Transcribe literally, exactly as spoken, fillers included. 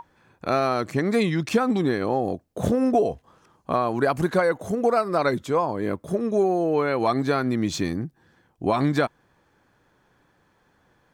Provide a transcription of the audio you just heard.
아, 굉장히 유쾌한 분이에요. 콩고. 아, 우리 아프리카의 콩고라는 나라 있죠. 예, 콩고의 왕자님이신 왕자.